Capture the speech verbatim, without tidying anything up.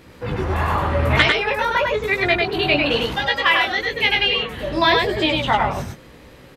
I remember my sister's gonna make me crazy. So the title is gonna be Lunch with Judy Charles.